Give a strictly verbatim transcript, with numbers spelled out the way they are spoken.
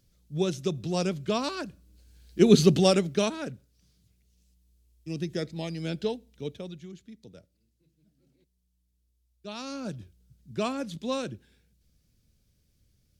was the blood of God. It was the blood of God. You don't think that's monumental? Go tell the Jewish people that. God, God's blood.